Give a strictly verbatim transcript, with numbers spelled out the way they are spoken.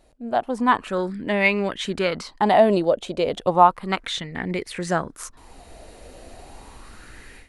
That was natural, knowing what she did, and only what she did, of our connection and its results.